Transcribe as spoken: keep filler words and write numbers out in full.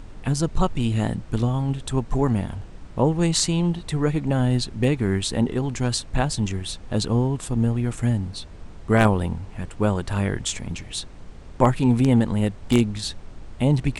As a puppy had belonged to a poor man, always seemed to recognize beggars and ill-dressed passengers as old familiar friends, growling at well-attired strangers, barking vehemently at gigs, and becoming